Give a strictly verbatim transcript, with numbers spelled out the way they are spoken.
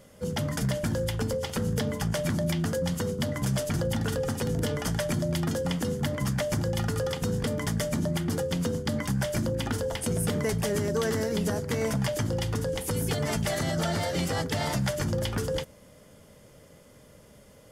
Si siente que le duele, diga que. Si siente que le duele, diga que.